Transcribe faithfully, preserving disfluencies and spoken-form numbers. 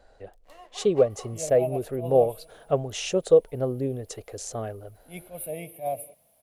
She went insane with remorse and was shut up in a lunatic asylum.